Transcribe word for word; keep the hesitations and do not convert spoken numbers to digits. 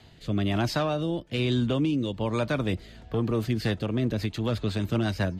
Son mañana sábado. El domingo por la tarde pueden producirse tormentas y chubascos en zonas